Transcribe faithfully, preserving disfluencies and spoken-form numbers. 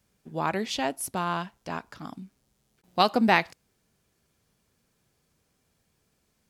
watershed spa dot com. Welcome back.